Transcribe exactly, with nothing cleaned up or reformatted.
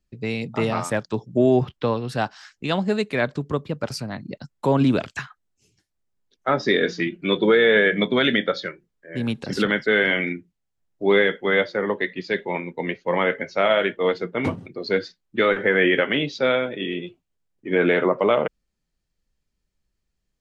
de, de Ajá. hacer tus gustos, o sea, digamos que de crear tu propia personalidad con libertad, Así es, sí. No tuve, no tuve limitación. Eh, limitación. simplemente mm, pude, pude hacer lo que quise con, con mi forma de pensar y todo ese tema. Entonces yo dejé de ir a misa y, y de leer la palabra.